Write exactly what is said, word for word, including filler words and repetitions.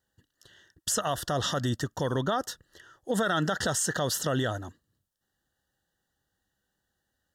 b'saqaf tal-ħadid ikkorrugat u veranda klassika Awstraljana.